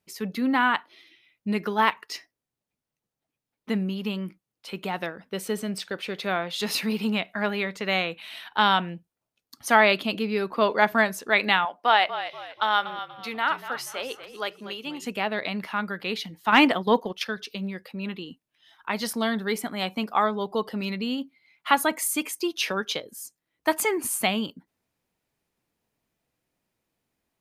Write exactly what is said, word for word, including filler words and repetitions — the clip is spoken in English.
So do not neglect the meeting together. This is in scripture too. I was just reading it earlier today. Um, sorry, I can't give you a quote reference right now, but um, do not forsake like meeting together in congregation. Find a local church in your community. I just learned recently, I think our local community has like sixty churches. That's insane.